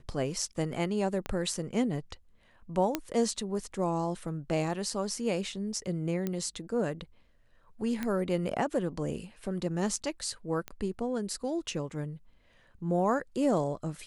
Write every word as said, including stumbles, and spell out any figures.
place than any other person in it, both as to withdrawal from bad associations and nearness to good, we heard inevitably from domestics, work people, and school children more ill of